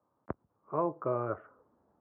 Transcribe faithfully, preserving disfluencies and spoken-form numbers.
алкаш